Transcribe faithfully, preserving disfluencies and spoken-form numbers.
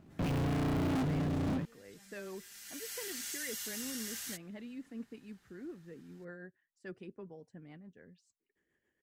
quickly. So I'm just kind of curious, for anyone listening, how do you think that you proved that you were so capable to managers?